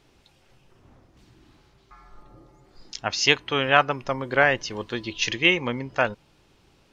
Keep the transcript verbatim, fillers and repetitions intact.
А все, кто рядом там играете, вот этих червей моментально